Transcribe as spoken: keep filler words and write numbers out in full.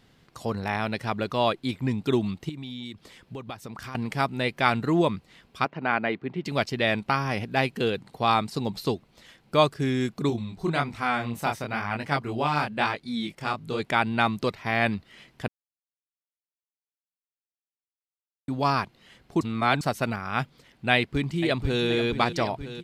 คนแล้วนะครับแล้วก็อีกหนึ่งกลุ่มที่มีบทบาทสำคัญครับในการร่วมพัฒนาในพื้นที่จังหวัดชายแดนใต้ได้เกิดความสงบสุขก็คือกลุ่มผู้นำทางศาสนานะครับหรือว่าดาอีครับโดยการนำตัวแทนวาดพุทธศาสนาในพื้นที่อำเภอบาเจาะ